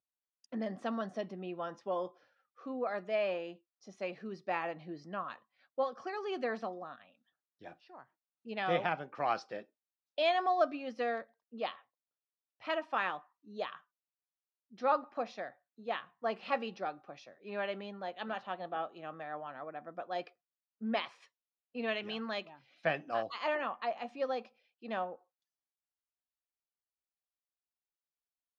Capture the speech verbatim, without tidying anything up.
And then someone said to me once, well, who are they to say who's bad and who's not? Well, clearly there's a line. Yeah. Sure. You know, they haven't crossed it. Animal abuser. Yeah. Pedophile. Yeah. Drug pusher. Yeah. Like heavy drug pusher. You know what I mean? Like, I'm not talking about, you know, marijuana or whatever, but like meth. You know what I yeah. mean? Like yeah. fentanyl. I, I don't know. I, I feel like, you know,